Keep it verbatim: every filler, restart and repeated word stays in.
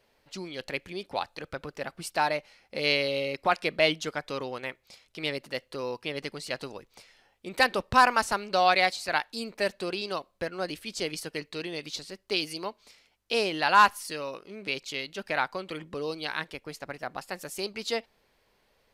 giugno tra i primi quattro per poter acquistare eh, qualche bel giocatorone che mi avete detto, che mi avete consigliato voi. Intanto Parma-Sampdoria, ci sarà Inter-Torino, per nulla difficile visto che il Torino è diciassettesimo, e la Lazio invece giocherà contro il Bologna, anche questa partita abbastanza semplice.